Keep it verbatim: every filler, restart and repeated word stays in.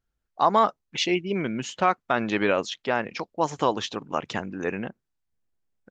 Ama bir şey diyeyim mi? Müstahak bence birazcık. Yani çok vasata alıştırdılar kendilerini.